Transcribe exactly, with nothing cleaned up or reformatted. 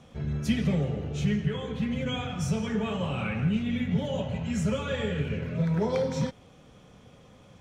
Титул чемпионки мира завоевала Нили Блок, Израиль.